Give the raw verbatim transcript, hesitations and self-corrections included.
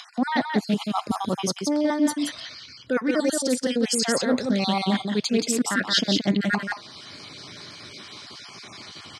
front is making up all of these plans, but realistically, we start with a plan, we take some action, and then